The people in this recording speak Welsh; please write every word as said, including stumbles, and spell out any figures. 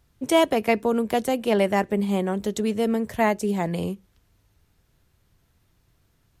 Debyg ei bod nhw gyda'i gilydd erbyn hyn, ond dydw i ddim yn credu hynny.